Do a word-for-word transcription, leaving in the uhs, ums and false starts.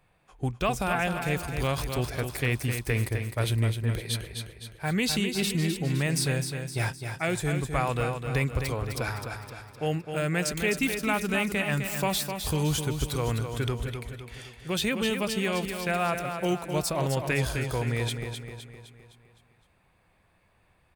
Hoe dat haar eigenlijk heeft gebracht tot het creatief denken waar ze nu mee bezig is. Haar missie is nu om mensen ja, uit hun bepaalde denkpatronen te halen. Om uh, mensen creatief te laten denken en vastgeroeste patronen te doorbreken. Ik was heel benieuwd wat ze hierover te vertellen had en ook wat ze allemaal tegengekomen is.